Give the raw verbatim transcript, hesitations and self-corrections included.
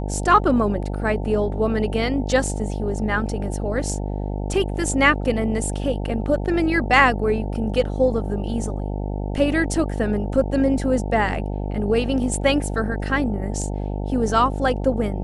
"Stop a moment," cried the old woman again, just as he was mounting his horse. "Take this napkin and this cake and put them in your bag where you can get hold of them easily." Peter took them and put them into his bag, and waving his thanks for her kindness, he was off like the wind.